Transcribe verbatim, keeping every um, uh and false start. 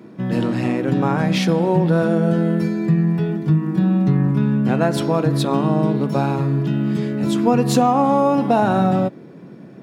Little head on my shoulder. Now that's what it's all about. That's what it's all about.